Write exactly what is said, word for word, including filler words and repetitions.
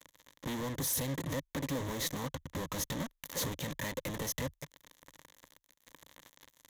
we want to send that particular voice note to a customer, so we can add another step.